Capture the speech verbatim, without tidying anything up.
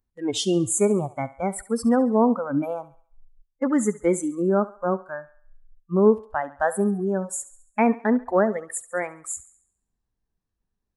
The machine sitting at that desk was no longer a man. It was a busy New York broker, moved by buzzing wheels and uncoiling springs.